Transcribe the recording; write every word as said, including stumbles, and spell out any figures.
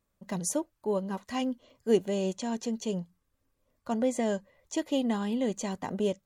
cảm xúc của Ngọc Thanh gửi về cho chương trình. Còn bây giờ, trước khi nói lời chào tạm biệt,